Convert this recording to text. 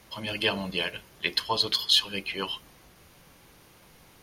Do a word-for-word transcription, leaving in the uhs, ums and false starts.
Première Guerre mondiale, les trois autres survécurent.